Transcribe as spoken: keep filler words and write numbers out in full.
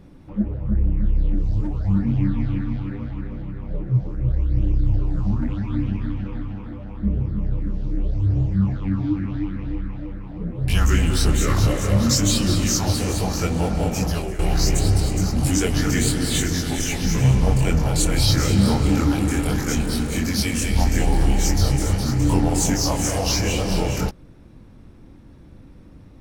Bienvenue soldat, ceci est licence d'entraînement d'ignorance. Vous habitez ce lieu pour suivre un entraînement spécial dans le domaine des tactiques et des éléments terroristes. Commencez par franchir la porte.